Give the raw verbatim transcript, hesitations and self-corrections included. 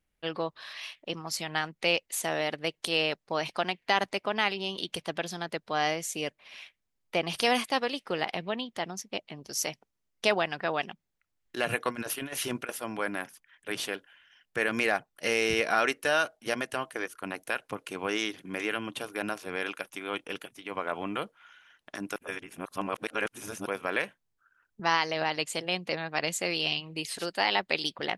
algo emocionante saber de que puedes conectarte con alguien y que esta persona te pueda decir, tenés que ver esta película, es bonita, no sé qué. Entonces, qué bueno, qué bueno. Las recomendaciones siempre son buenas, Rachel. Pero mira, eh, ahorita ya me tengo que desconectar porque voy, me dieron muchas ganas de ver el castillo, el castillo vagabundo. Entonces, nos vamos a ver después, ¿vale? Vale, vale, excelente, me parece bien. Disfruta de la película.